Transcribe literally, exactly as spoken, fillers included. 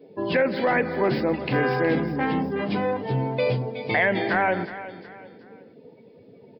Just right for some kissing, and I'm